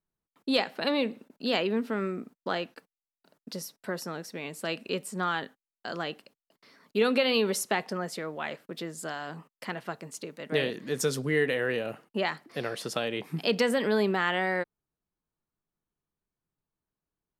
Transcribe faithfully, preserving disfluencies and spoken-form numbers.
Yeah, I mean, yeah, even from, like, just personal experience, like, it's not, uh, like, you don't get any respect unless you're a wife, which is uh, kind of fucking stupid, right? Yeah, it's this weird area yeah. in our society. It doesn't really matter